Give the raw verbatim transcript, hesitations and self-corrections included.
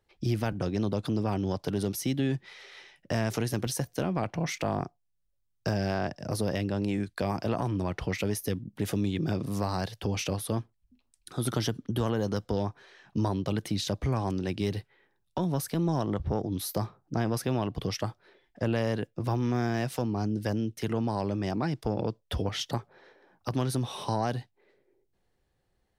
i hverdagen, og da kan det være noe at det liksom, si du eh, for eksempel setter deg hver torsdag, eh, altså en gang i uka, eller annen hver torsdag hvis det blir for mye med hver torsdag også, og så kanskje du allerede på mandag eller tirsdag planlegger, å, hva skal jeg male på onsdag? Nei, hva skal jeg male på torsdag? Eller hva om jeg får meg en venn til å male med meg på torsdag? At man liksom har